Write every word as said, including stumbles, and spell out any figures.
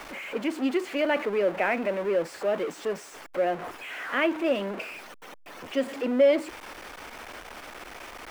it just you just feel like a real gang and a real squad. It's just brilliant. I think just immerse